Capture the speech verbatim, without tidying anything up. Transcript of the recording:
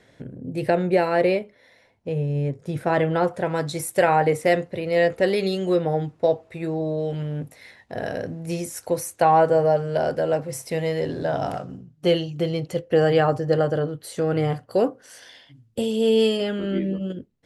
di cambiare e di fare un'altra magistrale, sempre inerente alle lingue, ma un po' più mh, eh, discostata dal- dalla questione del- del- dell'interpretariato e della traduzione, ecco. E, Ho capito. mh,